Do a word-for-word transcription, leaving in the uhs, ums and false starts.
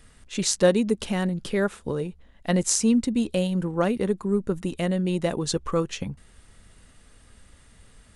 She studied the cannon carefully, and it seemed to be aimed right at a group of the enemy that was approaching.